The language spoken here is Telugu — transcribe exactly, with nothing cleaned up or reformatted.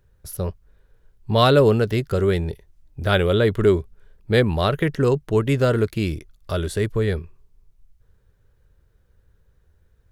సం మాలో ఉన్నతి కరువైంది. దానివల్ల ఇప్పుడు మేం మార్కెట్లో పోటీదారులకి అలుసైపోయాం.